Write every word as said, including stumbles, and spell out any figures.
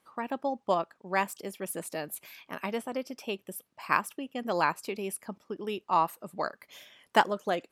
incredible book, Rest is Resistance, and I decided to take this past weekend, the last two days, completely off of work. That looked like